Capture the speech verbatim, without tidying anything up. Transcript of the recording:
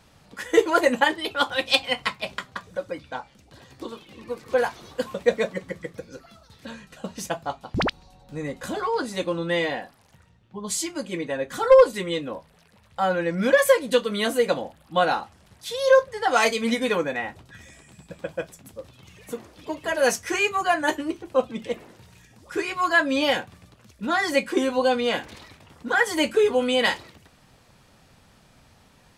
食い物で何にも見えない。どこ行った？こ、こ、これだ。どうしたねえねえ、かろうじてこのね、このしぶきみたいな、かろうじて見えんの。あのね、紫ちょっと見やすいかも。まだ。黄色って多分相手見にくいと思うんだよね。ちょっと、そこからだし、食い棒が何にも見えん。食い棒が見えん。マジで食い棒が見えん。マジで食い棒見えない。